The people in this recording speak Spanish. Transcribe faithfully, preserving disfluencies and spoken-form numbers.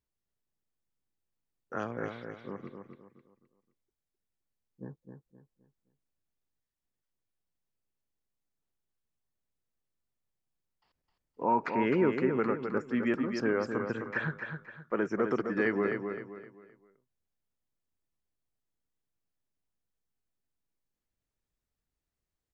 A ver, ok, ok, bueno, aquí la estoy viendo, se ve bastante rica. Parece una tortilla de huevo.